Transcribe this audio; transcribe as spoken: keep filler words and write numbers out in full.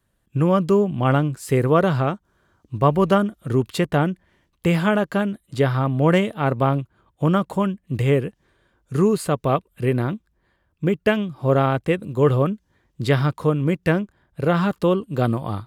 ᱱᱚᱣᱟ ᱫᱚ ᱢᱟᱲᱟᱝ ᱥᱮᱨᱣᱟ ᱨᱟᱦᱟ ᱵᱟᱵᱚᱫᱟᱱ ᱨᱩᱯ ᱪᱮᱛᱟᱱ ᱴᱮᱦᱟᱰ ᱟᱠᱟᱱ, ᱡᱟᱦᱟᱸ ᱢᱚᱬᱮ ᱟᱨᱵᱟᱝ ᱚᱱᱟ ᱠᱷᱚᱱ ᱰᱷᱮᱨ ᱨᱩᱼᱥᱟᱯᱟᱵᱽ ᱨᱮᱱᱟᱜ ᱢᱤᱫᱴᱟᱝ ᱦᱚᱨᱟ ᱟᱛᱮ ᱜᱚᱲᱦᱚᱱ ᱡᱟᱦᱟᱸ ᱠᱷᱚᱱ ᱢᱤᱫᱴᱟᱝ ᱨᱟᱦᱟ ᱛᱚᱞ ᱜᱟᱱᱚᱜᱼᱟ ᱾